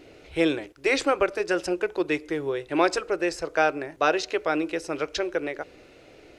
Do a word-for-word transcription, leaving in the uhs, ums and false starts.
Hail net. देश में बढ़ते जल संकट को देखते हुए हिमाचल प्रदेश सरकार ने बारिश के पानी के संरक्षण करने का